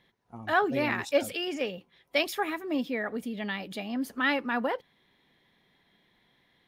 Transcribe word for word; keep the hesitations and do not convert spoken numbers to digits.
Um, oh yeah, it's easy. Thanks for having me here with you tonight, James. My my web